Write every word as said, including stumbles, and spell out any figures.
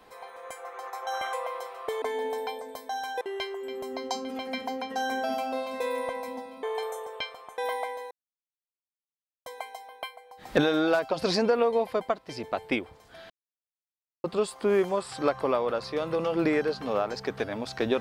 La construcción del logo fue participativo. Nosotros tuvimos la colaboración de unos líderes nodales que tenemos, que ellos